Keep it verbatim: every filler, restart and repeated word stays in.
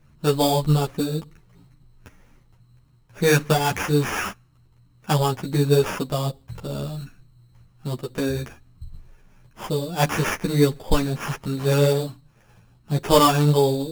the Vols method. Here's the axis. I want to do this about uh, well, the third. So axis three of coordinate system zero. My total angle